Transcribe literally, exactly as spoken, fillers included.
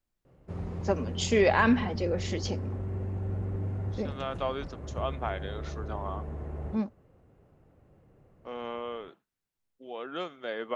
怎么去安排这个事情。现在到底怎么去安排这个事情啊？嗯，呃，我认为吧，